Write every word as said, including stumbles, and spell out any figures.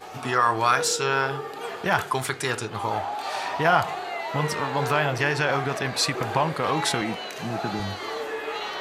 B R-wise uh, ja. conflicteert dit nogal. Ja, want, want Wijnand, jij zei ook dat in principe banken ook zoiets moeten doen.